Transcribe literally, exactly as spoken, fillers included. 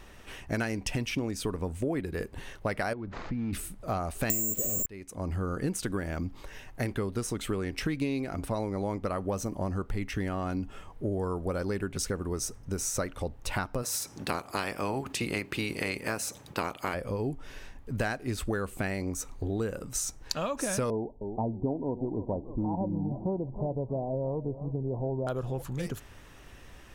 And I intentionally sort of avoided it. Like, I would see uh, Fang's updates on her Instagram and go, this looks really intriguing. I'm following along, but I wasn't on her Patreon, or what I later discovered was this site called tapas dot io, T A P A S dot I O. That is where Fangs lives. Oh, okay. So I don't know if it was like... I haven't heard of tapas dot io. This is going to be a whole rabbit hole for me to...